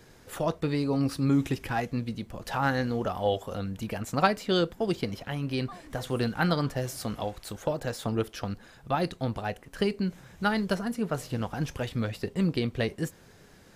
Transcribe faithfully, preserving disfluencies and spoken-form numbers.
Fortbewegungsmöglichkeiten wie die Portalen oder auch ähm, die ganzen Reittiere brauche ich hier nicht eingehen. Das wurde in anderen Tests und auch zu Vortests von Rift schon weit und breit getreten. Nein, das Einzige, was ich hier noch ansprechen möchte im Gameplay ist